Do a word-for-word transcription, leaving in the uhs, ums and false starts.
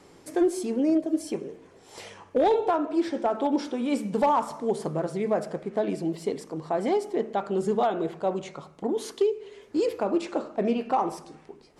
Экстенсивный, интенсивный. Он там пишет о том, что есть два способа развивать капитализм в сельском хозяйстве, так называемый в кавычках прусский и в кавычках американский путь.